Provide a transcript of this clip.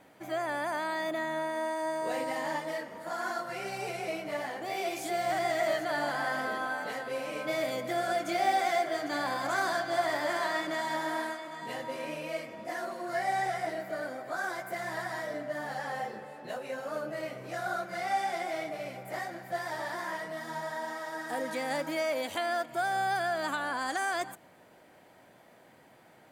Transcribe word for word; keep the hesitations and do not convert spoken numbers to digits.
الجد يحطها على